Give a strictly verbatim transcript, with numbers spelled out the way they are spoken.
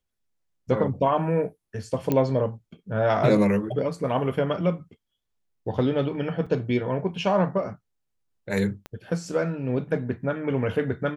ده كان اه. طعمه استغفر الله العظيم يا رب. آه، يا عايز نهار ابيض. أصحابي اصلا عملوا فيها مقلب وخلوني ادوق منه حته كبيره وانا ما كنتش اعرف بقى. ايوه. بتحس بقى ان ودنك بتنمل ومناخيرك بتنمل